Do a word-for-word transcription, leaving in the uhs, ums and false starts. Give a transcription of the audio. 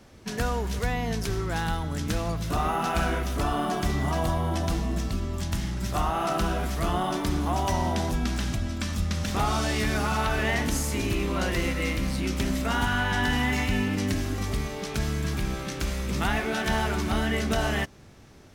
No friends around when you're far from home, far from home. Follow your heart and see what it is you can find. You might run out of money, but